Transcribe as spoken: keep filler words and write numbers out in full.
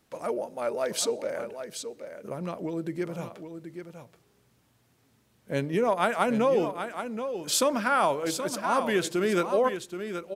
But I want my life so bad, my life so bad that I'm not willing to give it up. Willing to give it up. And you know, I, I know, you know I, I know somehow, somehow it's obvious to me that, obvious to me that